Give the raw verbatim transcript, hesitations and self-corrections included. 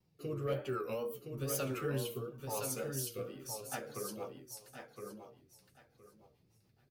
Co-director of co-director the Centers for Process Studies at Claremont.